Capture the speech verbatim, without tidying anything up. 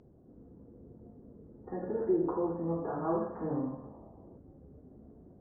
That will be closing of the house soon.